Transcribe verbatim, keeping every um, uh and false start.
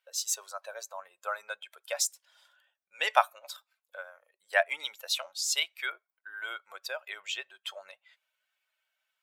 si ça vous intéresse dans les, dans les notes du podcast. Mais par contre, il euh, y a une limitation, c'est que le moteur est obligé de tourner